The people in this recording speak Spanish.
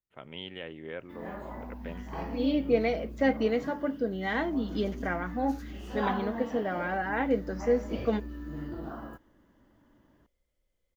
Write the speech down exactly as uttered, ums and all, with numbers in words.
familia y verlos de repente. Sí, tiene, o sea, tiene esa oportunidad y, y el trabajo me imagino que se la va a dar, entonces, y como